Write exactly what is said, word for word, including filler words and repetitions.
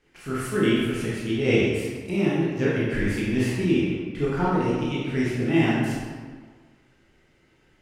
for free for sixty days, and they're increasing the speed to accommodate the increased demands